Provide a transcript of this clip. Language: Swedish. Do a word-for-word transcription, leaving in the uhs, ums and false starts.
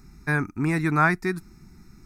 Med United